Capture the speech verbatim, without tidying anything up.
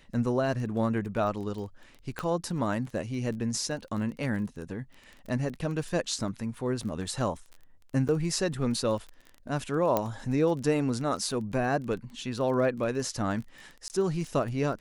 and the lad had wandered about a little, he called to mind that he had been sent on an errand thither, and had come to fetch something for his mother's health. And though he said to himself, "After all, the old dame was not so bad, but she's all right by this time," still he thought he ought